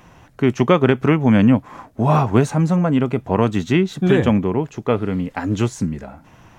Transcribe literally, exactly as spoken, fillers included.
그 주가 그래프를 보면요. 와, 왜 삼성만 이렇게 벌어지지 싶을 네. 정도로 주가 흐름이 안 좋습니다.